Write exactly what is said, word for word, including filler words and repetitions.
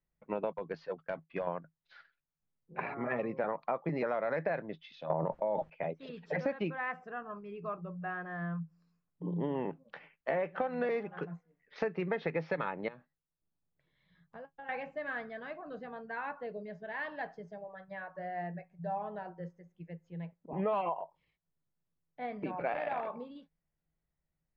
giorno dopo che sei un campione. Ah, Wow. meritano. Ah, quindi allora le terme ci sono, ok. Sì, ci E senti, dovrebbero essere, non mi ricordo bene. mm, Mm, e con il- Funziona così. senti invece che se magna? Allora, che se mangia? Noi quando siamo andate con mia sorella ci siamo mangiate McDonald's e ste schifezzine qua. No, Eh ti no, però prego. mi,